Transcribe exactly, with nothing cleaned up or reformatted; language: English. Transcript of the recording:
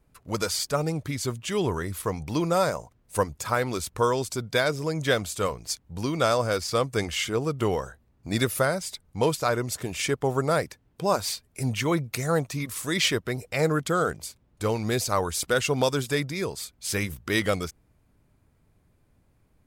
with a stunning piece of jewelry from Blue Nile. From timeless pearls to dazzling gemstones, Blue Nile has something she'll adore. Need it fast? Most items can ship overnight. Plus, enjoy guaranteed free shipping and returns. Don't miss our special Mother's Day deals. Save big on the